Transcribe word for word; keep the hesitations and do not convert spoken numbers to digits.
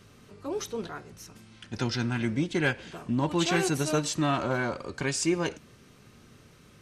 Кому что нравится. Это уже на любителя, да. но получается, получается достаточно э, красиво.